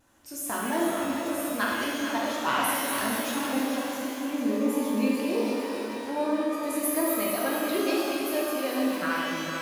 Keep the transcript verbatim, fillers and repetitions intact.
zusammen und das macht eben total Spaß, das anzuschauen, weil ich habe das Gefühl, die mögen sich wirklich und das ist ganz nett. Aber natürlich gibt es jetzt wieder einen Haken.